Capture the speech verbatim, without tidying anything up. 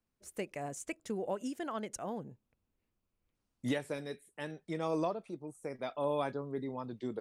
stick uh, stick to, or even on its own. Yes, and it's and you know a lot of people say that, oh, I don't really want to do the